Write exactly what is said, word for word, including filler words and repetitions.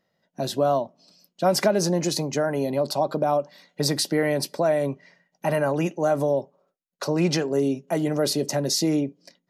as well. John Scott has an interesting journey, and he'll talk about his experience playing at an elite level collegiately at University of Tennessee,